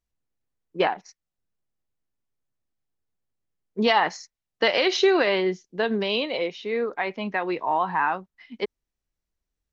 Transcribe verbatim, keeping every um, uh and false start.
Yes. Yes. The issue is the main issue I think that we all have is